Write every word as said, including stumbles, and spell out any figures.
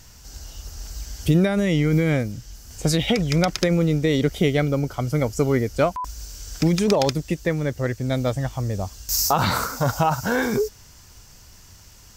빛나는 이유는 사실 핵융합 때문인데 이렇게 얘기하면 너무 감성이 없어 보이겠죠? 우주가 어둡기 때문에 별이 빛난다 생각합니다. 아